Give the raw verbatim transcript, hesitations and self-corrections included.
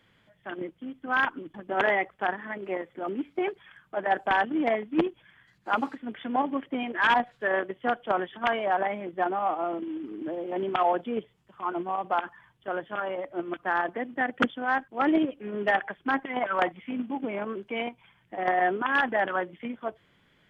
سانتیز و دارای یک فرهنگ اسلامی هستیم و در پهلوی ازی اما قسم که شما گفتین از بسیار چالش های علیه زنها، یعنی مواجه خانم ها با چالش های متعدد در کشور، ولی در قسمت وظیفه بگویم که ما در وظیفه خود